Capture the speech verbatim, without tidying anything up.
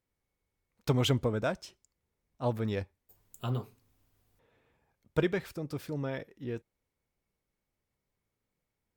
To môžem povedať? Alebo nie? Áno. Príbeh v tomto filme je